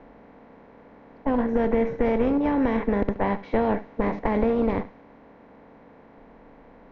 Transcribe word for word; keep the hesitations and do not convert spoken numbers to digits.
شاهزاده سرین یا مهناز افشار؟ مسئله این است.